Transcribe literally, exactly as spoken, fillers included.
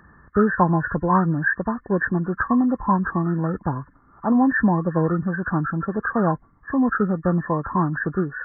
Faced almost to blindness, the backwoodsman determined upon turning late back, and once more devoting his attention to the trail from which he had been for a time seduced.